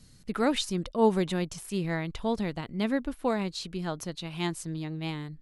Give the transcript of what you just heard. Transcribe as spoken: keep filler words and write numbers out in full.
The Groac'h seemed overjoyed to see her, and told her that never before had she beheld such a handsome young man.